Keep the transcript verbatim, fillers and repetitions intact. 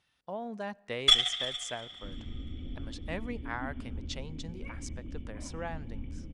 All that day they sped southward, and with every hour came a change in the aspect of their surroundings.